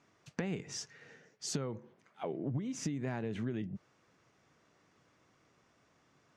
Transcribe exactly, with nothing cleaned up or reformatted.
space. So we see that as really